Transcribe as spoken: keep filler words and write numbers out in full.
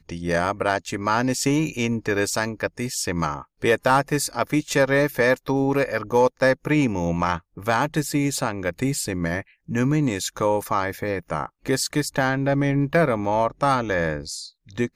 Dia brachimanesi interessantissima. Pietatis afficere fertur ergote primuma. Vatisi sangatissime numinisco faefeta. Quisquistandam inter mortales. Duc